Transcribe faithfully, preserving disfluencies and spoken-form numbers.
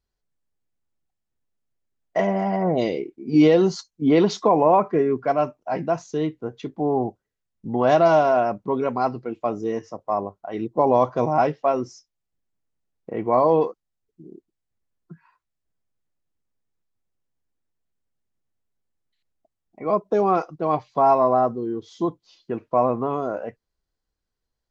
É, e eles, e eles colocam e o cara ainda aceita. Tipo, não era programado para ele fazer essa fala. Aí ele coloca lá e faz. É igual. É igual tem uma, tem uma fala lá do Yusuke, que ele fala, não, é